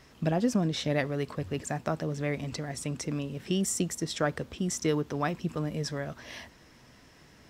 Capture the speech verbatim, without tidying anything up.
But I just want to share that really quickly because I thought that was very interesting to me. If he seeks to strike a peace deal with the white people in Israel,